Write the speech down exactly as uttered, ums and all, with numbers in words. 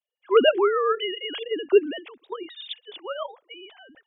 For that word in, in, in a good mental place as well. The, uh,